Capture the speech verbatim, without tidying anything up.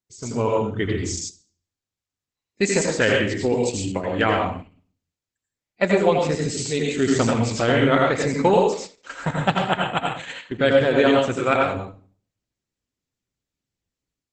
Some welcome goodies. This episode is brought to you by Yarn. Ever wanted to sneak through someone's phone without getting caught? We both know the answer to that one.